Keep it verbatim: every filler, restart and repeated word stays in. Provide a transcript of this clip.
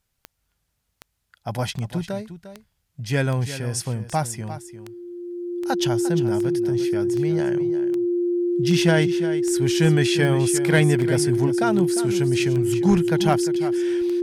A właśnie tutaj dzielą się swoją pasją, a czasem nawet ten świat zmieniają. Dzisiaj słyszymy się z krainy wygasłych wulkanów, słyszymy się z gór kaczawskich.